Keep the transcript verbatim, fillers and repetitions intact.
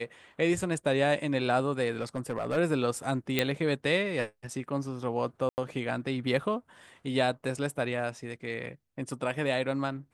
Edison estaría en el lado de, de los conservadores, de los anti-L G B T, y así con sus robots todo gigante y viejo, y ya Tesla estaría así de que en su traje de Iron Man.